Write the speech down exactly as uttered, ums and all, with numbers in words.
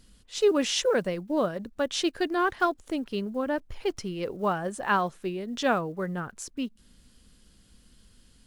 She was sure they would, but she could not help thinking what a pity it was Alfie and Joe were not speaking.